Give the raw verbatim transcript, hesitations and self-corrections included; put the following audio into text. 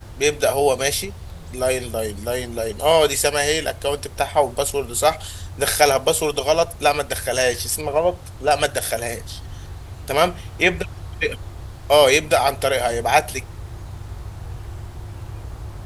بيبدأ هو ماشي لاين لاين لاين لاين. اه دي سما هي الاكونت بتاعها والباسورد صح، دخلها. باسورد غلط، لا ما تدخلهاش. اسم غلط، لا ما تدخلهاش. تمام. يبدأ اه يبدأ عن طريقها يبعت لك